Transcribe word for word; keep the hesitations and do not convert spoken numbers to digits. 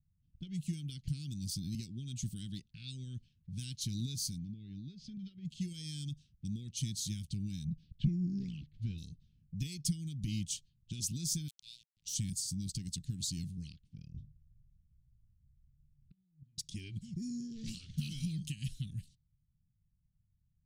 W Q M dot com and listen, and you get one entry for every hour that you listen. The more you listen to W Q A M, the more chances you have to win. To Rockville, Daytona Beach. Just listen. Chances, and those tickets are courtesy of Rockville. Just kidding. Rockville. Okay, all right.